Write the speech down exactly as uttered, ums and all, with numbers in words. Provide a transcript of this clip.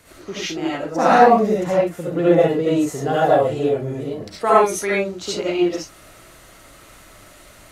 push them out of the way. So how long did it take for the blue-headed bees to know they were here and move in? From spring to the end of